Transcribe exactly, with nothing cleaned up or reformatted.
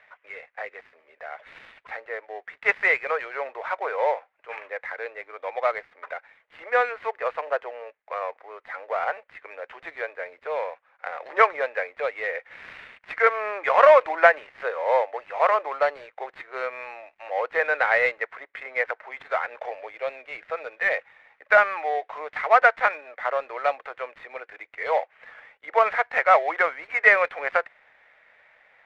예, 알겠습니다. 자, 이제 뭐 비티에스 얘기는 요 정도 하고요. 좀 이제 다른 얘기로 넘어가겠습니다. 김현숙 여성가족부 장관, 지금 조직위원장이죠. 아, 운영위원장이죠. 예. 지금 여러 논란이 있어요. 뭐 여러 논란이 있고 지금 어제는 아예 이제 브리핑에서 보이지도 않고 뭐 이런 게 있었는데 일단 뭐 그 자화자찬 발언 논란부터 좀 질문을 드릴게요. 이번 사태가 오히려 위기 대응을 통해서